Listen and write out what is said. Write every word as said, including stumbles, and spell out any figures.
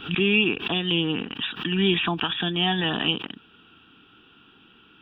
lui, elle est, lui et son personnel est